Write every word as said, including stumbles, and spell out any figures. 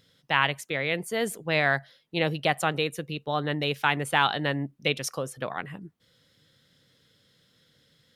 bad experiences where, you know, he gets on dates with people and then they find this out and then they just close the door on him.